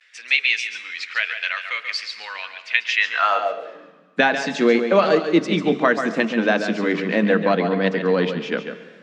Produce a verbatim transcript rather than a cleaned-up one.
And maybe it's in the movie's credit that our focus is more on the tension of that situation. Well, it's equal parts the tension of that situation and their budding romantic relationship.